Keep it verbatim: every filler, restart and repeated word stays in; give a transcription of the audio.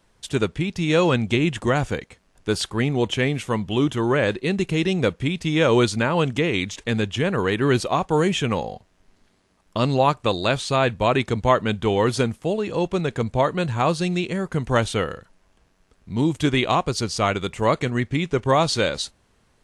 To the P T O Engage graphic. The screen will change from blue to red, indicating the P T O is now engaged and the generator is operational. Unlock the left side body compartment doors and fully open the compartment housing the air compressor. Move to the opposite side of the truck and repeat the process.